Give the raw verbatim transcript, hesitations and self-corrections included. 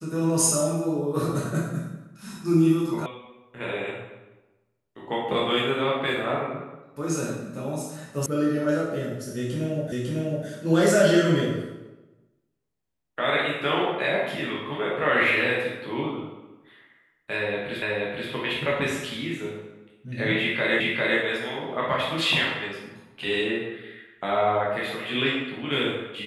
Você tem noção do, do nível do cara. É, o computador ainda deu uma penada, né? Pois é, então, então valeria mais a pena. Você vê que não, vê que não, não é exagero mesmo. Cara, então é aquilo, como é projeto e tudo, é, pri- é, principalmente para pesquisa, eu Uhum. indicaria, indicaria mesmo a parte do chão mesmo, porque a questão de leitura